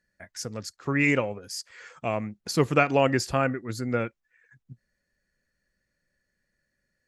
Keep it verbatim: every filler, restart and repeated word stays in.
and let's create all this. Um, so for that longest time, it was in the